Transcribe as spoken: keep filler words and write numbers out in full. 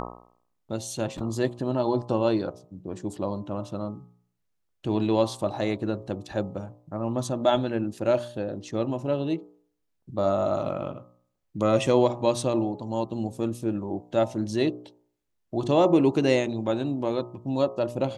بس عشان زهقت منها قلت اغير، كنت بشوف لو انت مثلا تقول لي وصفة الحقيقة كده انت بتحبها. انا مثلا بعمل الفراخ الشاورما فراخ دي، ب... بشوح بصل وطماطم وفلفل وبتاع في الزيت وتوابل وكده يعني، وبعدين بغط- بكون مقطع الفراخ